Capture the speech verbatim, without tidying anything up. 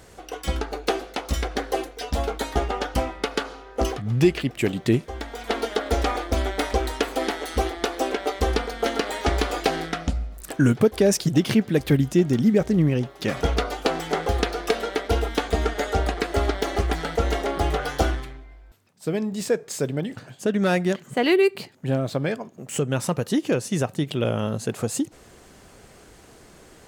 Décryptualité. Le podcast qui décrypte l'actualité des libertés numériques. Semaine dix-sept, salut Manu. Salut Mag. Salut Luc. Bien sommaire. Sommaire sympathique, six articles euh, cette fois-ci.